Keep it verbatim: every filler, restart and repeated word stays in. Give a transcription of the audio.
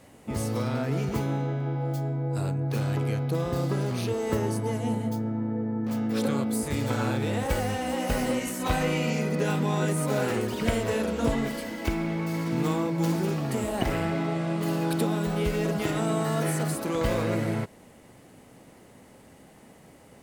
И свои отдать готовы к жизни, чтоб сыновей своих домой своих не вернуть. Но будут те, кто не вернется в строй.